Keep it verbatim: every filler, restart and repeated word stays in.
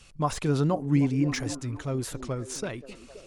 musculars are not really interested in clothes for clothes' sake.